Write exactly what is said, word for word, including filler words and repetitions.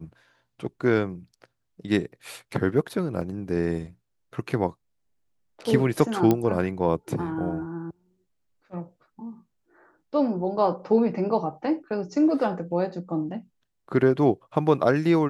조금 이게 결벽증은 아닌데 그렇게 막 기분이 썩 좋진 좋은 건 않다. 아닌 것 같아. 어. 아, 그렇구나. 좀 뭔가 도움이 된 것 같아? 그래서 친구들한테 뭐 해줄 건데? 그래도 한번 알리올